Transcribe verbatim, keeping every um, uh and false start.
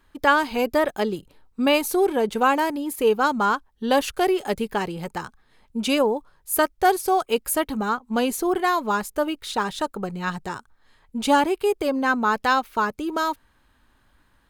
પિતા હૈદર અલી મૈસૂર રજવાડાની સેવામાં લશ્કરી અધિકારી હતા, જેઓ સત્તરસો એકસઠમાં મૈસૂરના વાસ્તવિક શાસક બન્યા હતા, જ્યારે કે તેમના માતા ફાતિમા